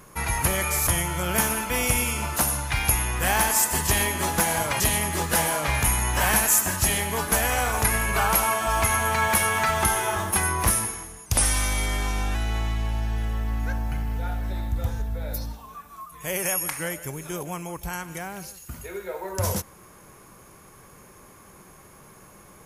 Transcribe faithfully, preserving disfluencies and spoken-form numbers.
Next single and beat, that's the jingle bell, jingle bell, that's the jingle bell rock. Hey, that was great. Can we do it one more time, guys? Here we go. We're rolling.